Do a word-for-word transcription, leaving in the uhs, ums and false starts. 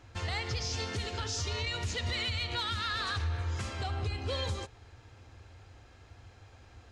lecz jeśli tylko sił przybywa do biegu.